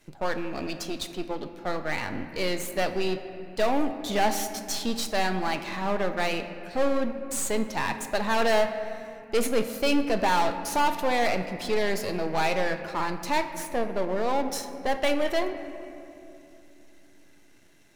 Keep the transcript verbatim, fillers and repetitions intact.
important when we teach people to program is that we don't just teach them like how to write code syntax, but how to basically think about software and computers in the wider context of the world that they live in.